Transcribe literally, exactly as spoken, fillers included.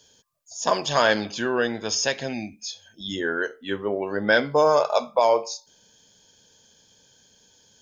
Sometime during the second year, you will remember about